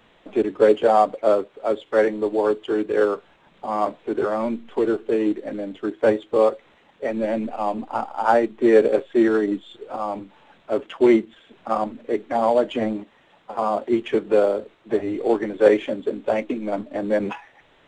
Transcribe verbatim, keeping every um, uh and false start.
did a great job of, of spreading the word through their uh, through their own Twitter feed and then through Facebook. And then um, I, I did a series um, of tweets um, acknowledging uh, each of the the organizations and thanking them, and then